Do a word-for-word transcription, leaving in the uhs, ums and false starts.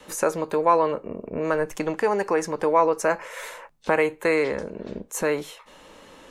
все змотивувало, у мене такі думки виникли, і змотивувало це перейти цей